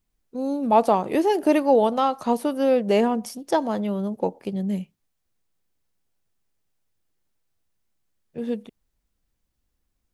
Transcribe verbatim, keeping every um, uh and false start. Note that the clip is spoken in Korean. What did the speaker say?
음, 맞아. 요새 그리고 워낙 가수들 내한 진짜 많이 오는 거 없기는 해. 요새